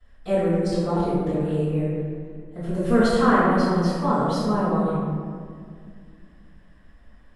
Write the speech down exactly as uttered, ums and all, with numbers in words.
Edward was delighted with their behavior, and for the first time I saw his father smile on him.